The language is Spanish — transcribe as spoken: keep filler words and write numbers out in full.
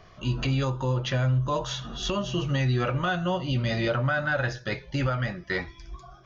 y Kyoko-chan Cox son sus medio hermano y medio hermana respectivamente.